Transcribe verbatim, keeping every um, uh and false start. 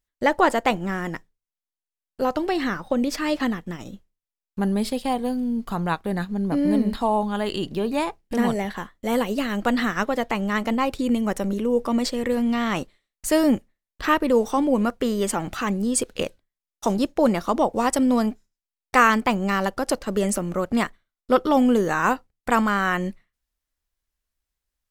และกว่าจะแต่งงานอะเราต้องไปหาคนที่ใช่ขนาดไหนมันไม่ใช่แค่เรื่องความรักด้วยนะมันแบบเงินทองอะไรอีกเยอะแยะนั่นแหละค่ะและหลายอย่างปัญหากว่าจะแต่งงานกันได้ทีนึงกว่าจะมีลูกก็ไม่ใช่เรื่องง่ายซึ่งถ้าไปดูข้อมูลเมื่อปีสองพันยี่สิบเอ็ดของญี่ปุ่นเนี่ยเขาบอกว่าจำนวนการแต่งงานแล้วก็จดทะเบียนสมรสเนี่ยลดลงเหลือประมาณ